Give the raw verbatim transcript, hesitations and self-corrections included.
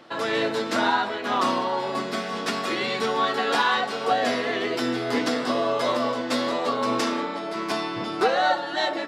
With the driving on, be the one that lights the way.